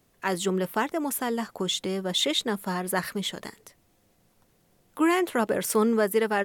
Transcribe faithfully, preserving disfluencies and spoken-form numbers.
از جمله فرد مسلح کشته و شش نفر زخمی شدند. گرانت رابرسون وزیر